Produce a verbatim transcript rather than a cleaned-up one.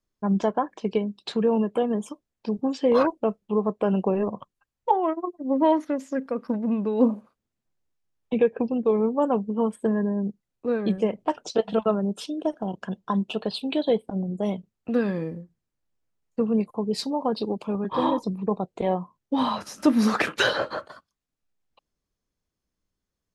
남자가 되게 두려움에 떨면서 "누구세요?" 라고 물어봤다는 거예요. 어 얼마나 무서웠었을까 그분도. 그러니까 그분도 얼마나 무서웠으면은 네. 이제 딱 집에 들어가면은 침대가 약간 안쪽에 숨겨져 있었는데 네. 그분이 거기 숨어 가지고 벌벌 떨면서 물어봤대요. 와 진짜 무서웠겠다.